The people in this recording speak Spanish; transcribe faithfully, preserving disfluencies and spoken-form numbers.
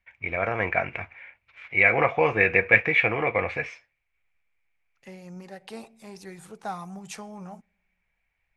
Y la verdad me encanta. ¿Y algunos juegos de, de PlayStation uno conoces? Eh, mira que eh, yo disfrutaba mucho uno.